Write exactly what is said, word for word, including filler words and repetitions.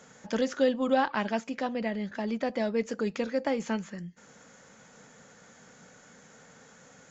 Jatorrizko helburua argazki kameraren kalitatea hobetzeko ikerketa izan zen.